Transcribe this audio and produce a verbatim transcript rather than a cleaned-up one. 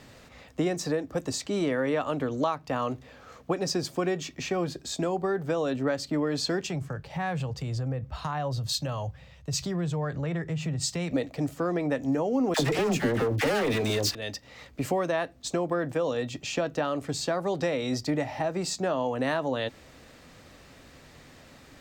The incident put the ski area under lockdown. Witnesses' footage shows Snowbird Village rescuers searching for casualties amid piles of snow. The ski resort later issued a statement confirming that no one was injured or buried in the incident. Before that, Snowbird Village shut down for several days due to heavy snow and avalanche.